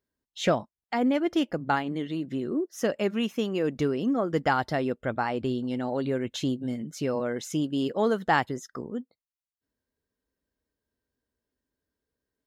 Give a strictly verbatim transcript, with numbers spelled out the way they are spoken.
Sure. I never take a binary view. So everything you're doing, all the data you're providing, you know, all your achievements, your C V, all of that is good.